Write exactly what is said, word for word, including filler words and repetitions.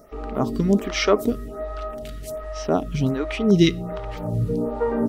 Alors comment tu le chopes? Ça, j'en ai aucune idée.